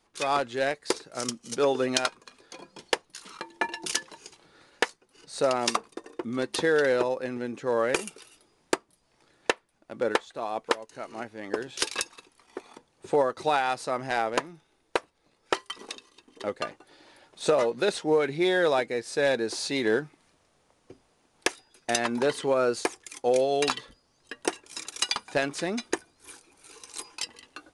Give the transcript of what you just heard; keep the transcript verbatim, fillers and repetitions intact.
projects. I'm building up some material inventory. I better stop or I'll cut my fingers. For a class I'm having. Okay, so this wood here, like I said, is cedar, and this was old fencing.